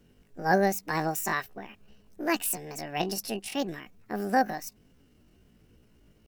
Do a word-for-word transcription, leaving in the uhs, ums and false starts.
Logos Bible Software. Lexham is a registered trademark of Logos